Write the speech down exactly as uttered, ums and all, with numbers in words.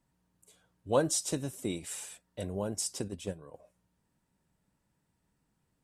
Once to the thief, and once to the general.